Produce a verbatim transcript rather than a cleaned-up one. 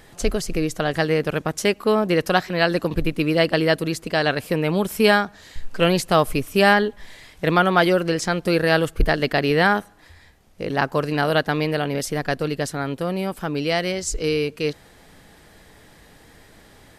Pacheco, sí que he visto al alcalde de Torre Pacheco, directora general de Competitividad y Calidad Turística de la región de Murcia, cronista oficial, hermano mayor del Santo y Real Hospital de Caridad, eh, la coordinadora también de la Universidad Católica San Antonio, familiares eh, que...